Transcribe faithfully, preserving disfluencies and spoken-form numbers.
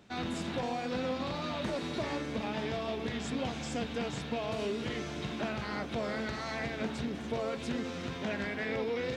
I'm spoiling all the fun by all these looks at disbelief. An eye for an eye and a tooth for a tooth. And anyway